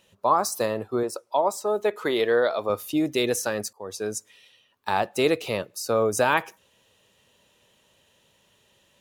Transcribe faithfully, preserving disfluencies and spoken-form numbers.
Boston, who is also the creator of a few data science courses at DataCamp. So Zach,